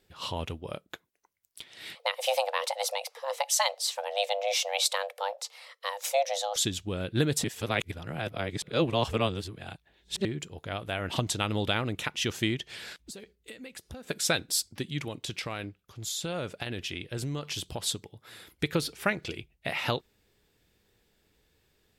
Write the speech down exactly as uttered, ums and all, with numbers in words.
harder work. Now, if you think about it, this makes perfect sense from an evolutionary standpoint. Uh, food resources were limited for that. I guess, oh, often others food, or go out there and hunt an animal down and catch your food. So it makes perfect sense that you'd want to try and conserve energy as much as possible, because frankly, it helps